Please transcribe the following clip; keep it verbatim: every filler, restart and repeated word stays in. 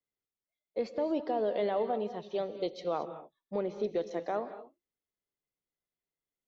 Está ubicado en la urbanización de Chuao, Municipio Chacao.